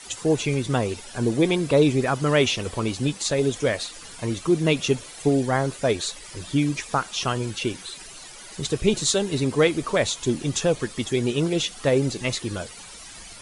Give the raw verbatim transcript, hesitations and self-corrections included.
his fortune is made, and the women gaze with admiration upon his neat sailor's dress, and his good-natured, full round face, and huge, fat, shining cheeks. Mister Peterson is in great request to interpret between the English, Danes, and Eskimo.